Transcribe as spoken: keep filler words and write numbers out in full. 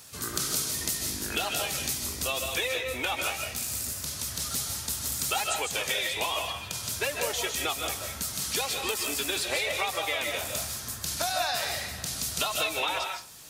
Nothing. The big nothing. That's what the Hays want. They worship nothing. Just listen to this Hay propaganda. Hey! Nothing lasts